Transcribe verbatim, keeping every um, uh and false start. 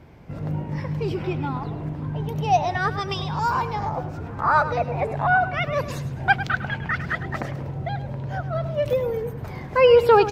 Are you getting off? Are you getting off of me? Oh no. Oh goodness. Oh goodness. What are you doing? Are you so excited?